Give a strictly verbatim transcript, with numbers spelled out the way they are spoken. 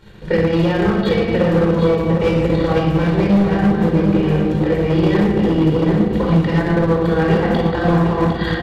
Preveíamos, pero luego empezó a ir más lenta, preveían y bueno, pues esperando todavía, estamos